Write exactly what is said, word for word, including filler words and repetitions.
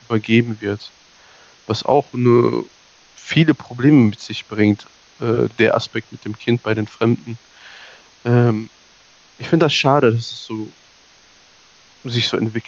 übergeben wird. Was auch eine, viele Probleme mit sich bringt, äh, der Aspekt mit dem Kind bei den Fremden. Ähm, ich finde das schade, dass es so sich so entwickelt.